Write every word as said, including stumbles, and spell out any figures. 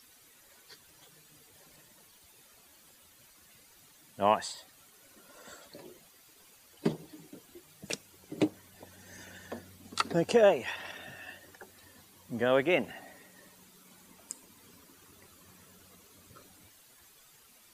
Nice. Okay, go again.